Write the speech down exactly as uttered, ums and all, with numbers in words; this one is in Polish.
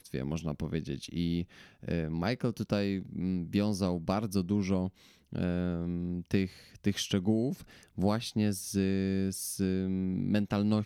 można powiedzieć. I Michael tutaj wiązał bardzo dużo tych, tych szczegółów właśnie z, z mentalno,